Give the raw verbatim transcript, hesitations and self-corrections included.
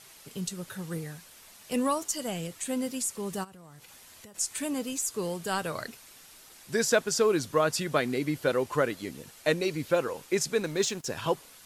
into a career. Enroll today at trinity school dot org. That's trinity school dot org. This episode is brought to you by Navy Federal Credit Union. At Navy Federal, it's been the mission to help